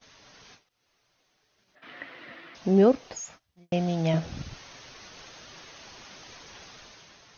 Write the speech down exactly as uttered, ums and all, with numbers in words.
Мертв для меня.